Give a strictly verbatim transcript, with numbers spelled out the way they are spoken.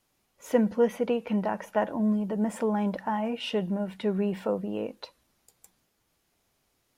Simplicity conducts that only the misaligned eye should move to refoveate.